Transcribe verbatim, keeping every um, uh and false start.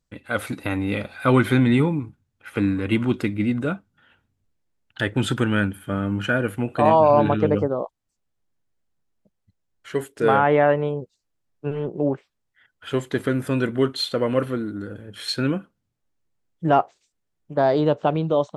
أفل- يعني اول فيلم ليهم في الريبوت الجديد ده هيكون سوبرمان، فمش عارف ممكن يعمل اه اه، حاجة ما حلوة كده ولا لأ. كده. شفت مع يعني. نقول. شفت فيلم ثاندر بولتس تبع مارفل في السينما. لا، ده ايه ده؟ بتاع مين ده اصلا؟